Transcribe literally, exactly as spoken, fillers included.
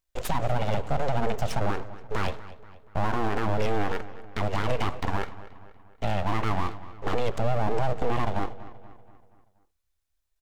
அவர்களை கூர்ந்து கவனித்து சொன்னான். பாய் ஓரம் வேணா ஒளியும் வேணாம், அது காலி டாக்டர் தான். ஏ வேணாவா, மணி இப்போ ஒன்பதுக்கு மேலே இருக்கும்.